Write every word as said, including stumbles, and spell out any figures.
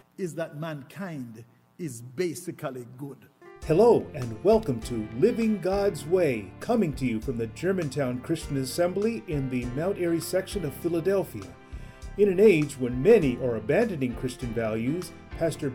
is that mankind is basically good. Hello and welcome to Living God's Way, coming to you from the Germantown Christian Assembly in the Mount Airy section of Philadelphia. In an age when many are abandoning Christian values, Pastor